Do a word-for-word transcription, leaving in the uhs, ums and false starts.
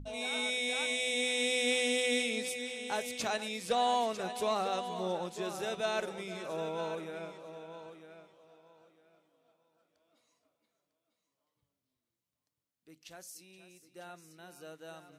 نیست، از کنیزان تو هم معجزه برمی آید. به کسی دم نزدم